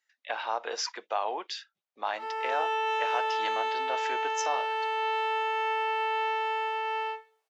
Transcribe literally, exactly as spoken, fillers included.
Er habe es gebaut, meint er, er hat jemanden dafür bezahlt.